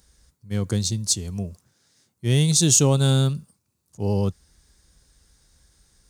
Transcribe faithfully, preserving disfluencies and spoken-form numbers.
没有更新节目，原因是说呢，我